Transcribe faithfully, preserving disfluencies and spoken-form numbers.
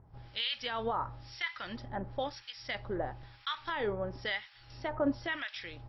Ediawa. Second and first is secular. After Irunse, second cemetery.